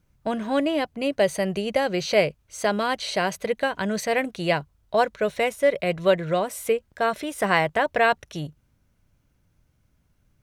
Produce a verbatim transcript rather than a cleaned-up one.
उन्होंने अपने पसंदीदा विषय, समाजशास्त्र का अनुसरण किया और प्रोफ़ेसर एडवर्ड रॉस से काफी सहायता प्राप्त की।